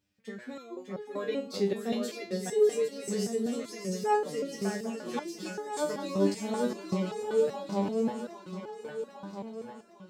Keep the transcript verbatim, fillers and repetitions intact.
According to the French witnesses,